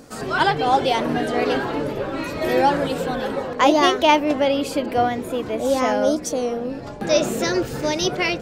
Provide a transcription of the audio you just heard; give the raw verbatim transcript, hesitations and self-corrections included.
I like all the animals, really. They're all really funny. I yeah. think everybody should go and see this yeah, show. Yeah, me too. There's some funny parts